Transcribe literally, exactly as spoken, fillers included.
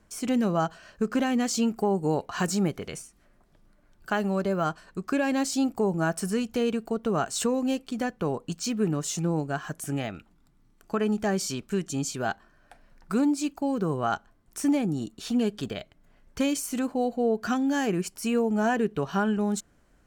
するのはウクライナ侵攻後初めてです。会合ではウクライナ侵攻が続いていることは衝撃だと一部の首脳が発言。これに対しプーチン氏は、軍事行動は常に悲劇で停止する方法を考える必要があると反論し、